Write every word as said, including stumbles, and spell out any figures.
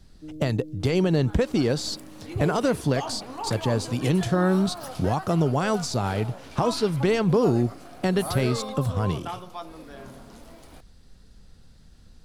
and Damon and Pythias, and other flicks such as The Interns, Walk on the Wild Side, House of Bamboo, and A Taste of Honey.